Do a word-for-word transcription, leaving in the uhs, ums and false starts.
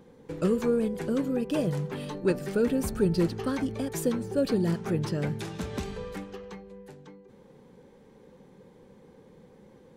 over and over again with photos printed by the Epson Photolab printer.